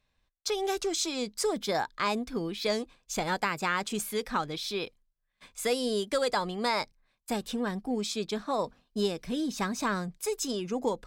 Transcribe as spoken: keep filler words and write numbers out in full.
这应该就是作者安徒生想要大家去思考的事。所以各位岛民们，在听完故事之后，也可以想想自己如果